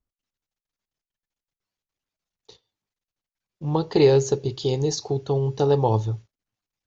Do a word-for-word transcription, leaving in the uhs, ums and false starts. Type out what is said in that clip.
Uma criança pequena escuta um telemóvel.